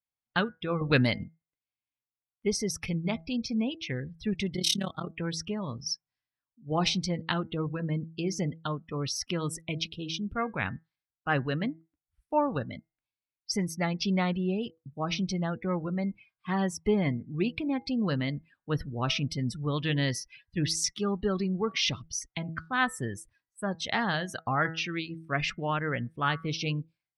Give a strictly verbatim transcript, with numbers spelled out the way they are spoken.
Outdoor women. This is connecting to nature through traditional outdoor skills. Washington Outdoor Women is an outdoor skills education program by women for women. Since nineteen ninety-eight, Washington Outdoor Women has been reconnecting women with Washington's wilderness through skill-building workshops and classes such as archery, freshwater and fly fishing,